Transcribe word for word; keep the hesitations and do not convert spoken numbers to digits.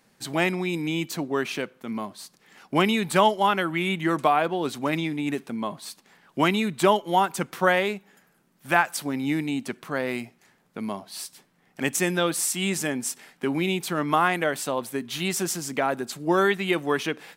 is when we need to worship the most. When you don't want to read your Bible is when you need it the most. When you don't want to pray, that's when you need to pray the most. And it's in those seasons that we need to remind ourselves that Jesus is a God that's worthy of worship,